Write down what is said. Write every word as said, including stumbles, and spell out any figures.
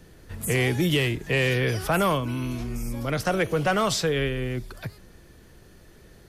Eh, D J, eh, Fano, mmm, buenas tardes, cuéntanos, eh,